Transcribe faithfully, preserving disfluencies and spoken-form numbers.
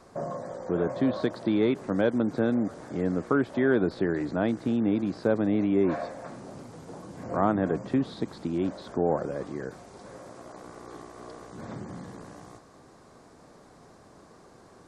with a two sixty-eight from Edmonton in the first year of the series, nineteen eighty-seven eighty-eight. Ron had a two sixty-eight score that year.